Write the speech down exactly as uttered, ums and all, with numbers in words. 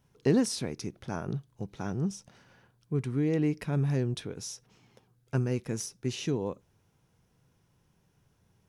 illustrated plan or plans would really come home to us and make us be sure